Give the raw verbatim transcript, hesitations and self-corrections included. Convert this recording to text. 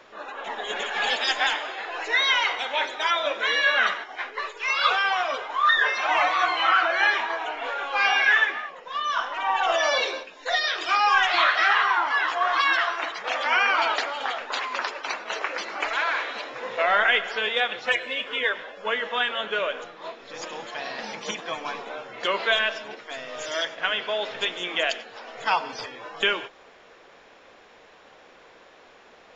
Hey, watch it down a little bit. All right, so you have a technique here. What you're planning on doing? Just go fast and keep going. Go fast? Go fast. All right. How many bowls do you think you can get? Probably two. Two.